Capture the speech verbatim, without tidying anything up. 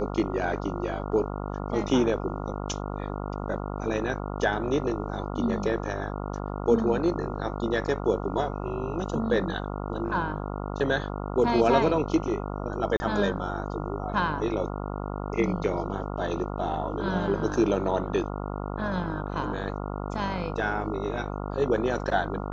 ก็กินยากินยาปวดบางทีเนี่ยผมแบบอะไรนะจามนิดนึงเอากินยาแก้แพ้ปวดหัวนิดนึงเอากินยาแก้ปวดผมว่าไม่จำเป็นอ่ะมันใช่ไหมปวดหัวเราก็ต้องคิดดิเราไปทำอะไรมาสมมติว่าเฮ้ยเราเพ่งจอมากไปหรือเปล่าหรือว่าแล้วเมื่อคืนเรานอนดึกใช่ไหมใช่จามอย่างเงี้ยเฮ้ยวันนี้อากาศมัน